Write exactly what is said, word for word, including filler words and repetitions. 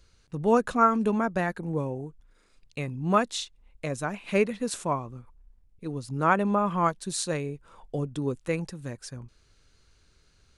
The boy climbed on my back and rode, and much as I hated his father, it was not in my heart to say or do a thing to vex him.